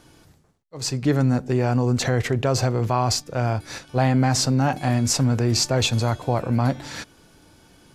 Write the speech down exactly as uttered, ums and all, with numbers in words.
Obviously, given that the uh, Northern Territory does have a vast uh, land mass in that, and some of these stations are quite remote,